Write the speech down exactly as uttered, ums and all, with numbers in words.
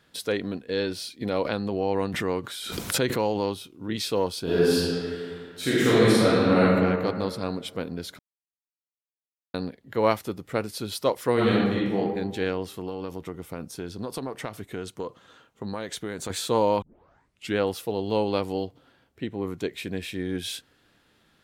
statement is, you know, end the war on drugs. Take all those resources, two trillion spent in America, God knows how much spent in this country, and go after the predators. Stop throwing young people in jails for low-level drug offences. I'm not talking about traffickers, but from my experience, I saw jails full of low-level people with addiction issues.